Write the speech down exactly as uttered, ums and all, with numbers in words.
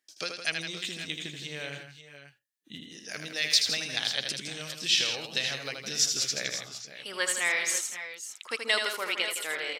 But I mean, you can you can hear. I mean, they explain that at the beginning of the show. They have like this disclaimer. Hey, listeners! Quick note before we get started.